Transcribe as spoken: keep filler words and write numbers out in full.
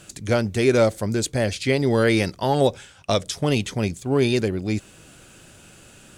gun data from this past January and all of twenty twenty-three. They released